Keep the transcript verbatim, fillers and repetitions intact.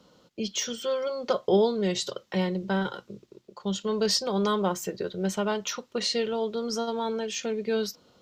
İç huzurunda olmuyor işte. Yani ben konuşmanın başında ondan bahsediyordum. Mesela ben çok başarılı olduğum zamanları şöyle bir gözden